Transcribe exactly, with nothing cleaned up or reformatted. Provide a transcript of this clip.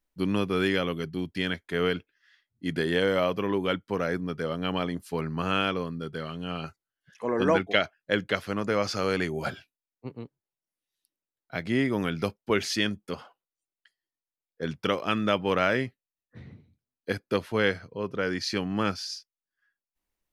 no te diga lo que tú tienes que ver y te lleve a otro lugar por ahí donde te van a malinformar o donde te van a... Con los locos. El, ca el café no te va a saber igual. Uh -uh. Aquí con el dos por ciento el tro anda por ahí. Esto fue otra edición más